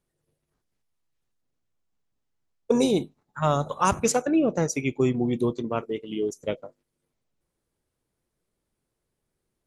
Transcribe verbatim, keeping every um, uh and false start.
तो नहीं। हाँ, तो आपके साथ नहीं होता ऐसे कि कोई मूवी दो तीन बार देख लियो इस तरह का?